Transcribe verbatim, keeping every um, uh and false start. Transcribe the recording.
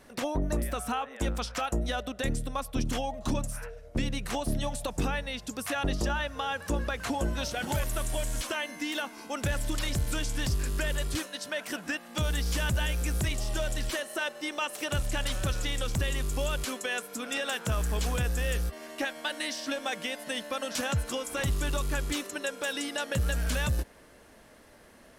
Drogen nimmst, das haben wir verstanden. Ja, du denkst, du machst durch Drogen Kunst. Wie die großen Jungs, doch peinlich. Du bist ja nicht einmal vom Balkon gesprungen. Dein bester Freund ist dein Dealer und wärst du nicht süchtig, wär der Typ nicht mehr kreditwürdig. Ja, dein Gesicht stört dich, deshalb die Maske, das kann ich verstehen. Doch stell dir vor, du wärst Turnierleiter vom U R D. Kennt man nicht, schlimmer geht's nicht, war nur ein Scherz größer. Ich will doch kein Beef mit nem Berliner, mit nem Flair.